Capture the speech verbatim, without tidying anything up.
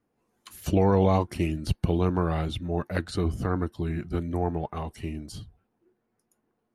Fluoroalkenes polymerize more exothermically than normal alkenes.